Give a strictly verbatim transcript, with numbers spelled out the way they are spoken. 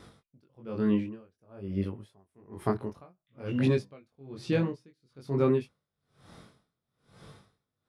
Robert Downey junior, et cetera. Et ils ont en, en fin de contrat. Euh, Gwyneth Paltrow aussi a annoncé que ce serait son dernier film.